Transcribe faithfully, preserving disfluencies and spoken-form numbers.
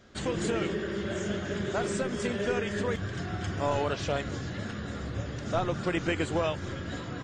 Full two. That's seventeen thirty-three. Oh, what a shame. That looked pretty big as well.